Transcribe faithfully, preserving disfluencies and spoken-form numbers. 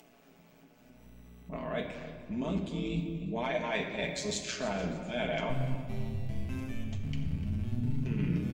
All right, monkey Y I X. Let's try that out. Hmm.